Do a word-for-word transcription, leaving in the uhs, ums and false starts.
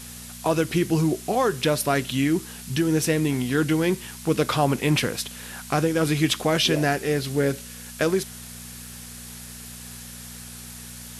other people who are just like you, doing the same thing you're doing with a common interest? I think that was a huge question yeah. that is with, at least